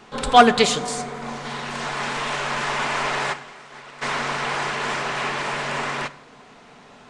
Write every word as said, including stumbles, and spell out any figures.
politicians.